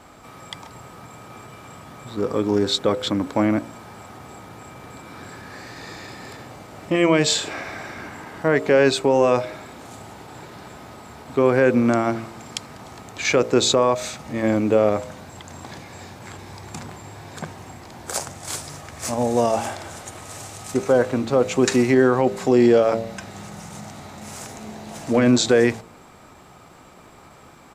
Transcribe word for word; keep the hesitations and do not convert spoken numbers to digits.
The ugliest ducks on the planet. Anyways, alright guys, we'll uh, go ahead and uh, shut this off, and uh, I'll uh, get back in touch with you here hopefully uh, Wednesday.